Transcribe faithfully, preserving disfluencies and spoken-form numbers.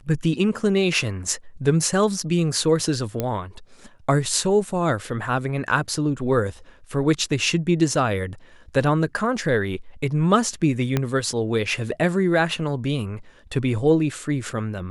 But the inclinations, themselves being sources of want, are so far from having an absolute worth for which they should be desired, that on the contrary, it must be the universal wish of every rational being to be wholly free from them.